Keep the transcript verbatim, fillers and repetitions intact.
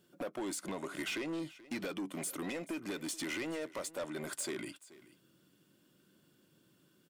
на поиск новых решений и дадут инструменты для достижения поставленных целей.